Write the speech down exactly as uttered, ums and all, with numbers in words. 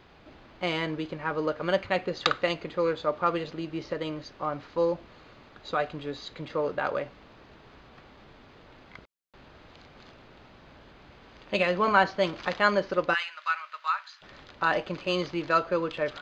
and we can have a look. I'm going to connect this to a fan controller, so I'll probably just leave these settings on full so I can just control it that way. Hey guys, one last thing. I found this little bag in the bottom of the box. Uh, it contains the Velcro, which I've